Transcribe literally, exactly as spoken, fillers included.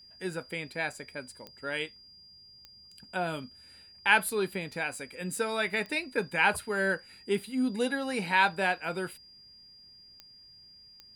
is a fantastic head sculpt, right? Um, absolutely fantastic. And so, like, I think that that's where, if you literally have that other